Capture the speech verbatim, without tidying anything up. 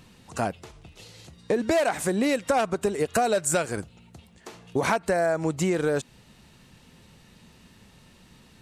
قال البارح في الليل تهبط الإقالة زغرد، وحتى مدير